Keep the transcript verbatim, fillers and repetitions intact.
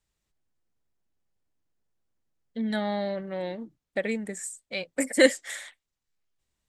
No, no, te rindes. Eh.